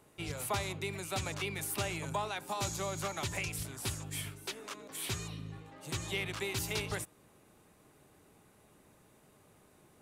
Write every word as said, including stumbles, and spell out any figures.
Yeah. Fighting demons, I'm a demon slayer. Ball like Paul George on the Pacers. Yeah, the bitch hit.